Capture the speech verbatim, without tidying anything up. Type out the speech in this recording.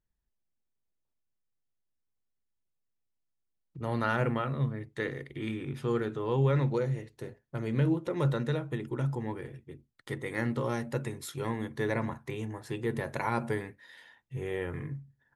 No, nada, hermano, este, y sobre todo, bueno, pues, este, a mí me gustan bastante las películas como que, que, que tengan toda esta tensión, este dramatismo, así que te atrapen. em,